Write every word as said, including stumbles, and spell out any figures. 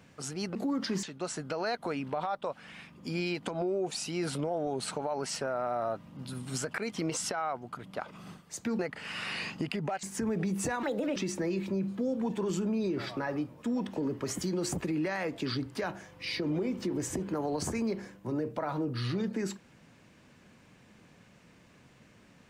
Звідкуючись досить далеко і багато, і тому всі знову сховалися в закриті місця, в укриття. Співник, який бачить цими бійцями, дивлячись на їхній побут, розумієш, навіть тут, коли постійно стріляють і життя щомиті висить на волосині, вони прагнуть жити.